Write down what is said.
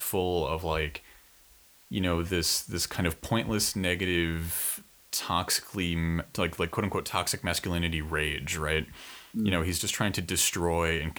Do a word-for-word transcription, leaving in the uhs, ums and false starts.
full of like, you know, this this kind of pointless, negative, toxically like like quote unquote toxic masculinity rage, right? Mm. You know, he's just trying to destroy and